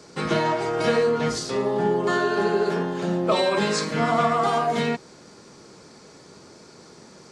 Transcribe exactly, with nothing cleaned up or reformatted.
del sole, l'ho rischiato.